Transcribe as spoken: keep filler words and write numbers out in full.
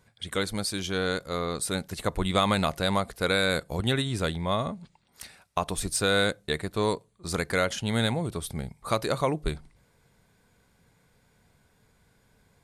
Říkali jsme si, že se teďka podíváme na téma, které hodně lidí zajímá, a to sice, jak je to s rekreačními nemovitostmi. Chaty a chalupy.